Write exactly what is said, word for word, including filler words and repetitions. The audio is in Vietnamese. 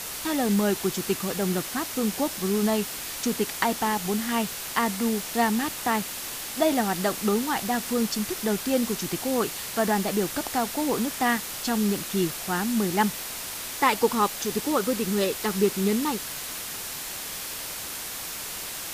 Theo lời mời của Chủ tịch Hội đồng lập pháp Vương quốc Brunei, Chủ tịch i pê a bốn mươi hai Abdul Rahmat Tai, đây là hoạt động đối ngoại đa phương chính thức đầu tiên của Chủ tịch Quốc hội và đoàn đại biểu cấp cao Quốc hội nước ta trong nhiệm kỳ khóa mười lăm. Tại cuộc họp, Chủ tịch Quốc hội Vương Đình Huệ đặc biệt nhấn mạnh